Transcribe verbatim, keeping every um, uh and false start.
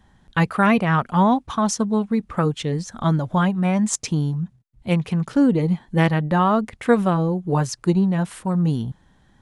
I cried out all possible reproaches on the white man's team and concluded that a dog travaux was good enough for me.